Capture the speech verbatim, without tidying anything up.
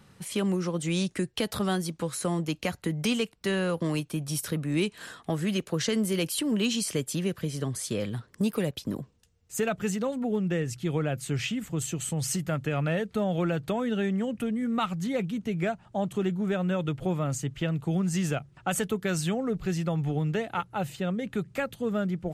affirme aujourd'hui que quatre-vingt-dix pour cent des cartes d'électeurs ont été distribuées en vue des prochaines élections législatives et présidentielles. Nicolas Pinault. C'est la présidence burundaise qui relate ce chiffre sur son site internet en relatant une réunion tenue mardi à Gitega entre les gouverneurs de province et Pierre Nkurunziza. À cette occasion, le président burundais a affirmé que quatre-vingt-dix pour